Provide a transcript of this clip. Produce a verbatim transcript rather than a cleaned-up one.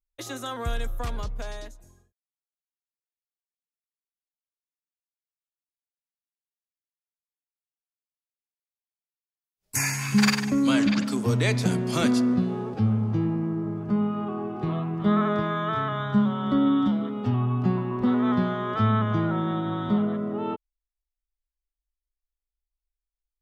I'm running from my past. Mike Kuvo, that time punch.